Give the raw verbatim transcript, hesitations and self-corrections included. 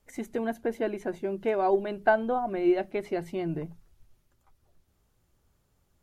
existe una especialización que va aumentando a medida que se asciende.